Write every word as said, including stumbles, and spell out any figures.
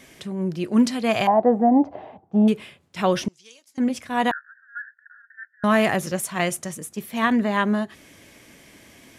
die unter der Erde sind, die tauschen wir jetzt nämlich gerade neu. Also das heißt, das ist die Fernwärme.